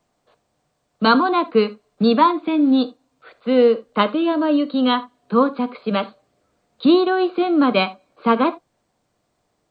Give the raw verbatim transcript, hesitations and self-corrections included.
まもなくにばん線に普通立山行きが到着します。黄色い線まで下がって